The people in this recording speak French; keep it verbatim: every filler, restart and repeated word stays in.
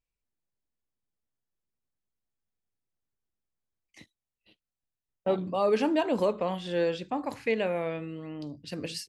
Euh, bah, j'aime bien l'Europe, hein. Je n'ai pas encore fait le. j'aime- je-